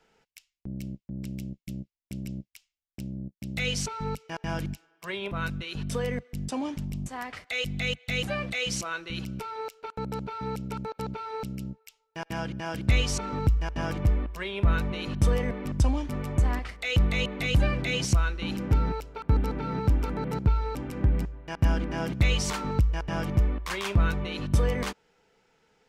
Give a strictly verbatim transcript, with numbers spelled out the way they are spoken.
Ace, now Green Monday. Later, someone? Zach. A A A Ace Monday. Now now Ace, now Green Monday. Later, someone? Zach. A A A Ace Monday. Now now Ace, now Green Monday. Later.